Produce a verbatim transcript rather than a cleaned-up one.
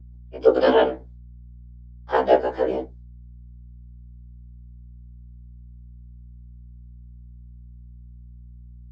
Itu beneran. Adakah kalian?